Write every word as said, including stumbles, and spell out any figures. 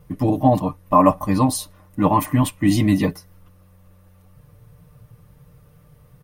et pour rendre, par leur présence, leur influence plus immédiate.